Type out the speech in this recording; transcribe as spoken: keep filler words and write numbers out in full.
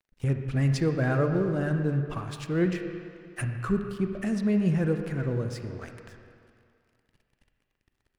He had plenty of arable land and pasturage, and could keep as many head of cattle as he liked.